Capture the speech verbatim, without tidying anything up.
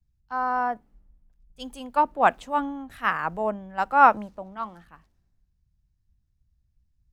เอ่อ จริง ๆ ก็ปวดช่วงขาบน แล้วก็มีตรงน่องอะค่ะ